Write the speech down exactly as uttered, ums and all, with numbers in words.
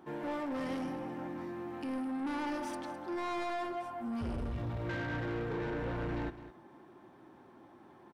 away. You must love me.